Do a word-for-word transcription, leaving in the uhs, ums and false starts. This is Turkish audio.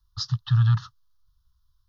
ıslık türüdür.